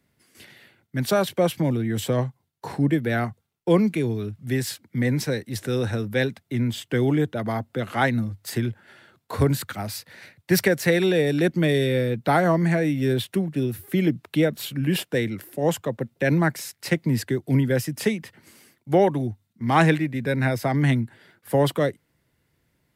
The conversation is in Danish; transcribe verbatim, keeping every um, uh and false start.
Men så er spørgsmålet jo så, kunne det være undgået, hvis Mensa i stedet havde valgt en støvle, der var beregnet til kunstgræs? Det skal jeg tale lidt med dig om her i studiet. Philip Geertz Lysdal, forsker på Danmarks Tekniske Universitet, hvor du meget heldigt i den her sammenhæng forsker